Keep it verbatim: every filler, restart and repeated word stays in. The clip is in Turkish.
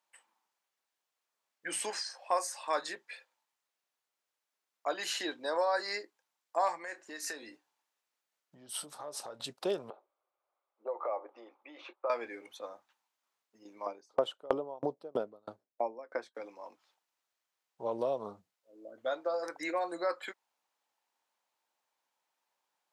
Yusuf Has Hacip, Alişir Nevai, Ahmet Yesevi. Yusuf Has Hacip değil mi? Yok abi değil. Bir ışık daha veriyorum sana. Değil maalesef. Kaşgarlı Mahmut deme bana. Allah Kaşgarlı Mahmut. Vallahi mı? Vallahi. Ben de Divan Lügat Türk